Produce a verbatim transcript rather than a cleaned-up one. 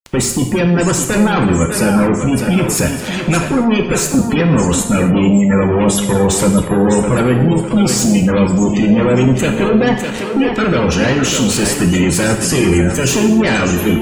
постепенно восстанавливаться, она укрепится. На фоне постепенного восстановления мирового спроса на полупроводники, сильного внутреннего рынка труда и продолжающейся стабилизации рынка жилья.